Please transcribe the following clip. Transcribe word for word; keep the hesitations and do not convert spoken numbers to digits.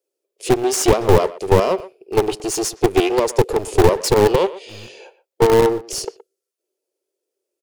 für mich sehr hart war, nämlich dieses Bewegen aus der Komfortzone. Und